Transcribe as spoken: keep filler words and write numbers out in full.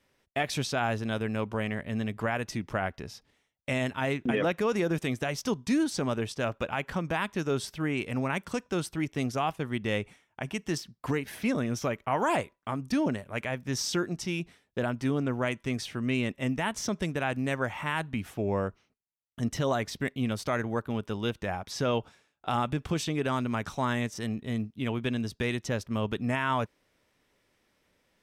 exercise, another no-brainer, and then a gratitude practice. And I, yep. I let go of the other things. I still do some other stuff, but I come back to those three. And when I click those three things off every day, I get this great feeling. It's like, all right, I'm doing it. Like I have this certainty that I'm doing the right things for me. And and that's something that I'd never had before until I exper- you know, started working with the Lift app. So uh, I've been pushing it on to my clients and, and, you know, we've been in this beta test mode, but now